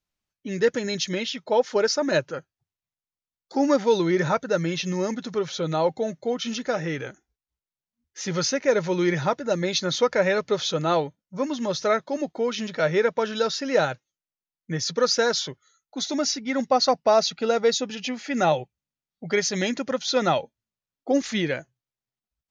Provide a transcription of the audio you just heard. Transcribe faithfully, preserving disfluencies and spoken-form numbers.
independentemente de qual for essa meta. Como evoluir rapidamente no âmbito profissional com o coaching de carreira? Se você quer evoluir rapidamente na sua carreira profissional, vamos mostrar como o coaching de carreira pode lhe auxiliar. Nesse processo, costuma seguir um passo a passo que leva a esse objetivo final, o crescimento profissional. Confira!